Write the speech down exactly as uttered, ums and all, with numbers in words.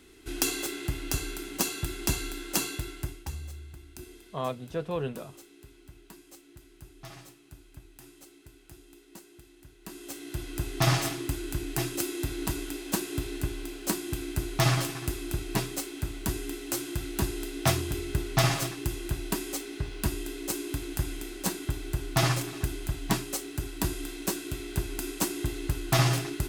あ、一応通るんだ。